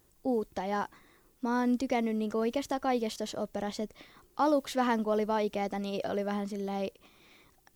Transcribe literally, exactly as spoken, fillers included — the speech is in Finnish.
uutta ja mä oon tykännyt niinku oikeastaan kaikesta tuossa oopperassa. Et aluksi vähän kun oli vaikeeta, niin oli vähän silleen